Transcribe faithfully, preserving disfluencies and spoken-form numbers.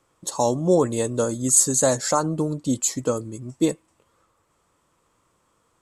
明朝末年的一次在山东地区的民变。